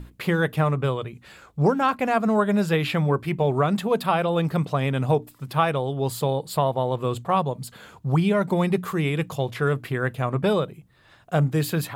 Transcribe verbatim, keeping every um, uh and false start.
peer accountability. We're not going to have an organization where people run to a title and complain and hope that the title will sol- solve all of those problems. We are going to create a culture of peer accountability. And this is